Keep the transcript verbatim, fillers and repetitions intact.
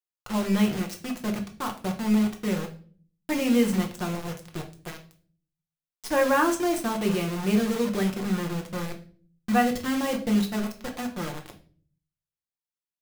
Our nightmare sleeps like a top the whole night through. Her name is next on the list, yes, sir. So I roused myself again and made a little blanket removal for it, and by the time I had finished I was forever awake.